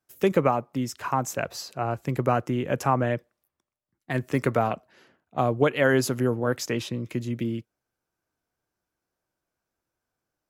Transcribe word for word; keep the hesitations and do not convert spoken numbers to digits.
think about these concepts, uh, think about the Atame, and think about uh, what areas of your workstation could you be